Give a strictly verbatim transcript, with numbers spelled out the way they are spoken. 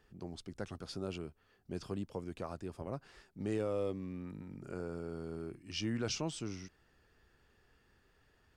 dans mon spectacle un personnage euh, maître Lee, prof de karaté, enfin voilà. Mais euh, euh, j'ai eu la chance... Je...